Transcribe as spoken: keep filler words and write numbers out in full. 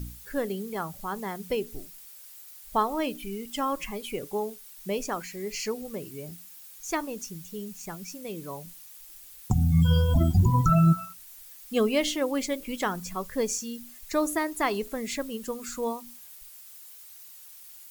克林两华男被捕。环卫局招铲雪工，每小时十五美元。下面请听详细内容。纽约市卫生局长乔克西周三在一份声明中说，